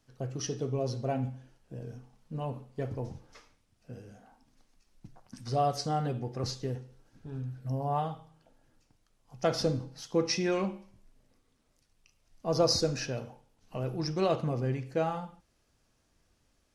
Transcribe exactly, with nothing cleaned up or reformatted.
ať už je to byla zbraň no, jako vzácná, nebo prostě hmm. no a, a tak jsem skočil a zase jsem šel. Ale už byla tma veliká